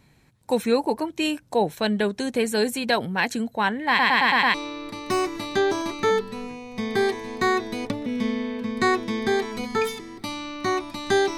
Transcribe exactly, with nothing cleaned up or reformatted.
Cổ phiếu của Công ty Cổ phần Đầu tư Thế giới Di động mã chứng khoán là